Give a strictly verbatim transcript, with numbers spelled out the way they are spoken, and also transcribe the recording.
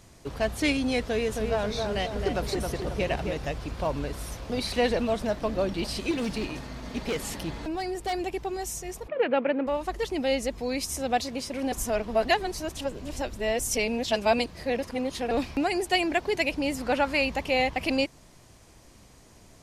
Edukacyjnie to jest to ważne. Jest Chyba wszyscy popieramy taki pomysł. Myślę, że można pogodzić i ludzi, i pieski. Moim zdaniem taki pomysł jest naprawdę dobry, no bo faktycznie będzie pójść, zobaczyć jakieś różne sorty. Gawędź to z tymi szandwami, Moim zdaniem brakuje takich miejsc w Gorzowie i takie, takie miejsca